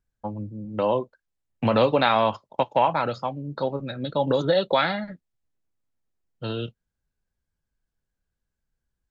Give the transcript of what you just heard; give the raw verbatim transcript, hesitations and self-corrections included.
Không, đố mà đố câu nào khó khó vào được không? Câu này mấy câu đố dễ quá. Ừ.